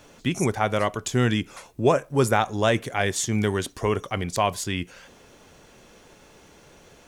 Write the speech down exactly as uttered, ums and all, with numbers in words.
Speaking with had that opportunity, what was that like? I assume there was protocol. I mean, it's obviously